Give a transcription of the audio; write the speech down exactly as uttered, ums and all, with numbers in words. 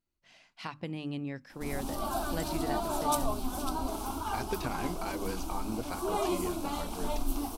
happening in your career that led you to that decision? At the time, I was on the faculty at the Harvard